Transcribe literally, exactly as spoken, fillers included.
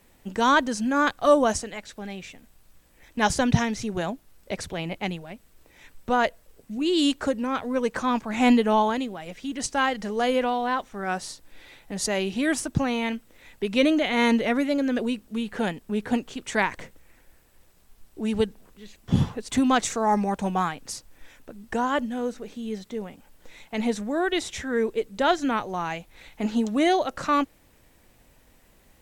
God does not owe us an explanation. Now, sometimes he will explain it anyway, but we could not really comprehend it all anyway. If he decided to lay it all out for us and say, here's the plan, beginning to end, everything in the we we couldn't. We couldn't keep track. We would just, it's too much for our mortal minds. But God knows what he is doing. And his word is true, it does not lie, and he will accomplish.